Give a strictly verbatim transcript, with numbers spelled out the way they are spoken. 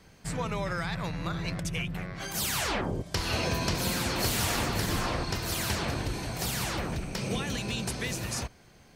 That's one order I don't mind taking. Wiley means business.